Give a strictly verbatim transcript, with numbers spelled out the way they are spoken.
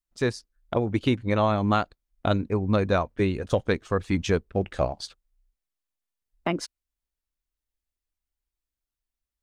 and we'll be keeping an eye on that, and it will no doubt be a topic for a future podcast. Thanks.